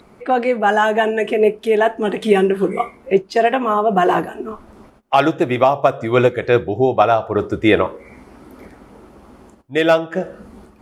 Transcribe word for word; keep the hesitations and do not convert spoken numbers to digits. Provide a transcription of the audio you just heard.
වගේ බලා ගන්න කෙනෙක් කියලාත් මට කියන්න පුළුවන්. එච්චරට මාව බලා ගන්නවා. අලුත් විවාහපත් යුවලකට බොහෝ බලාපොරොත්තු තියෙනවා. නිලංක